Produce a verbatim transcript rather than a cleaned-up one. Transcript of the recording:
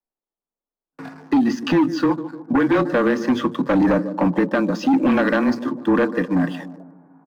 El scherzo vuelve otra vez en su totalidad, completando así una gran estructura ternaria.